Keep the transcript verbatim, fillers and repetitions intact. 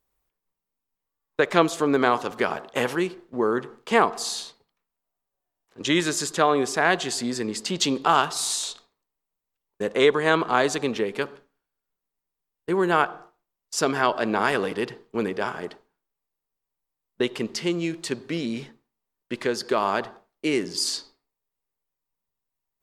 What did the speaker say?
that comes from the mouth of God. Every word counts. And Jesus is telling the Sadducees, and he's teaching us, that Abraham, Isaac, and Jacob, they were not somehow annihilated when they died. They continue to be because God is.